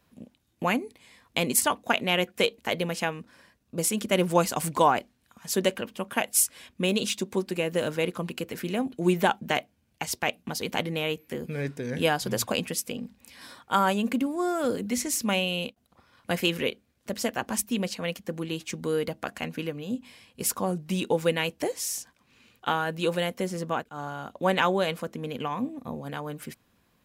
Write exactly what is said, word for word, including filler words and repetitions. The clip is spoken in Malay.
one. And it's not quite narrated. Tak ada macam, biasanya kita ada voice of God. So the Kleptocrats managed to pull together a very complicated film without that aspect. Maksudnya tak ada narrator. Narrator eh? Yeah, so that's quite interesting. Uh, yang kedua, this is my my favourite. Tapi saya tak pasti macam mana kita boleh cuba dapatkan filem ni. It's called The Overnighters. Uh, The Overnighters is about uh, one hour and forty minute long. Uh, one hour and fifty